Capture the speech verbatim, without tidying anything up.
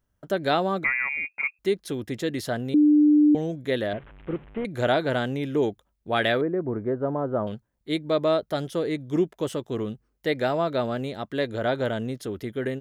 आतां गांवांत प्रत्येक चवथीच्या दिसांनी पळोवंक गेल्यार, प्रत्येक घराघरांनी लोक, वाड्यावयले भुरगे जमा जावन, एक बाबा, तांचो एक ग्रूप कसो करून, ते गांवागांवांनी आपल्या घराघरांनी चवथीकडेन